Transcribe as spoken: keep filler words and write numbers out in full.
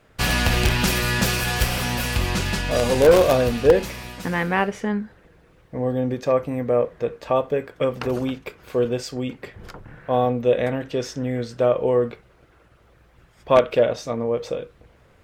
Uh, hello, I am Vic. And I'm Madison. And we're going to be talking about the topic of the week for this week on the anarchist news dot org podcast on the website.